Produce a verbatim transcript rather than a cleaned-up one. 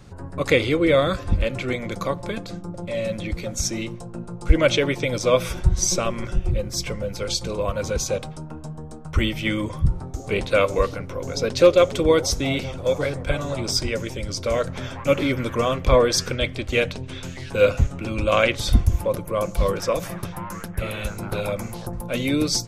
Okay, here we are entering the cockpit, and you can see pretty much everything is off. Some instruments are still on, as I said. Preview, beta, work in progress. I tilt up towards the overhead panel, you'll see everything is dark. Not even the ground power is connected yet. The blue light for the ground power is off. And um, I used